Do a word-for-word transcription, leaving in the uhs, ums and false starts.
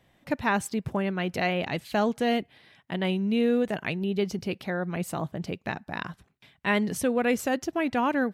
capacity point in my day. I felt it, and I knew that I needed to take care of myself and take that bath. And so what I said to my daughter